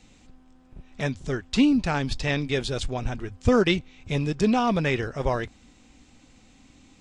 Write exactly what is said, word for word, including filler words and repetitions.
And thirteen times ten gives us one hundred thirty in the denominator of our equation.